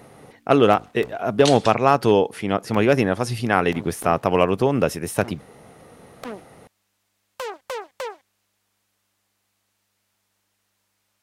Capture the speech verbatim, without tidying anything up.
Allora, eh, abbiamo parlato fino a... siamo arrivati nella fase finale di questa tavola rotonda, siete stati...